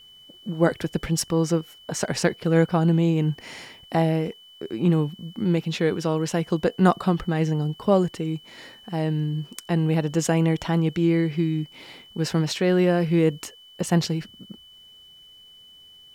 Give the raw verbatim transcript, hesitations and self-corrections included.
worked with the principles of a sort of circular economy and, uh, you know, making sure it was all recycled, but not compromising on quality. Um, and we had a designer, Tanya Beer, who was from Australia, who had essentially